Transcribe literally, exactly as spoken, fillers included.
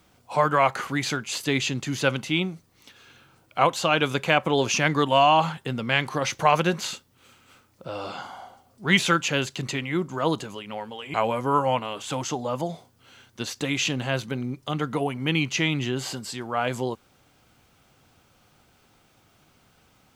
Hard Rock Research Station two seventeen, outside of the capital of Shangri-La in the Man-Crush Providence. Uh, research has continued relatively normally. However, on a social level, the station has been undergoing many changes since the arrival of